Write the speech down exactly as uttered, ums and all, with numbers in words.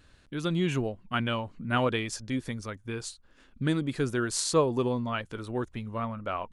It was unusual, I know, nowadays to do things like this, mainly because there is so little in life that is worth being violent about.